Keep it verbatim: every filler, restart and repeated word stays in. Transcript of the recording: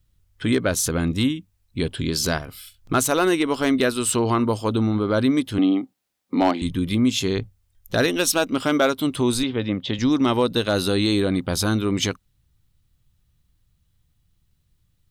توی بسته‌بندی یا توی ظرف. مثلا اگه بخوایم گز و سوهان با خودمون ببریم میتونیم؟ ماهی دودی میشه؟ در این قسمت میخوایم براتون توضیح بدیم چجور مواد غذایی ایرانی پسند رو میشه